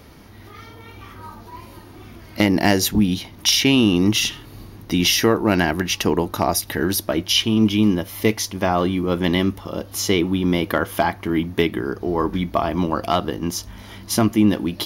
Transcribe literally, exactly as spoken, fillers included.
And as we change these short-run average total cost curves by changing the fixed value of an input, say we make our factory bigger or we buy more ovens, something that we